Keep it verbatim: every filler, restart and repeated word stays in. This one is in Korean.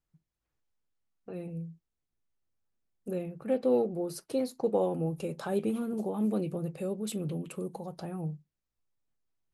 네. 네. 그래도 뭐 스킨스쿠버 뭐 이렇게 다이빙 하는 거 한번 이번에 배워보시면 너무 좋을 것 같아요.